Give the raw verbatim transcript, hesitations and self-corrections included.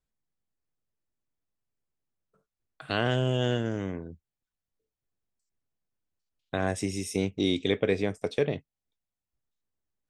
Ah, ah, sí, sí, sí. ¿Y qué le pareció? Está chévere.